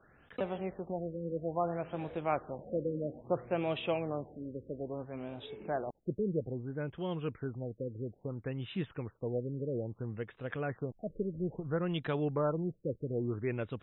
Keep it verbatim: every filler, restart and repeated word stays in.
Najważniejsze jest nasze zaangażowanie, nasza motywacja. Wtedy co chcemy osiągnąć i do czego dążymy naszych celów. Stypendia prezydent Łomży przyznał także trzem tenisistkom stołowym grającym w Ekstraklasie, a wśród nich Weronika Łubar, która już wie, na co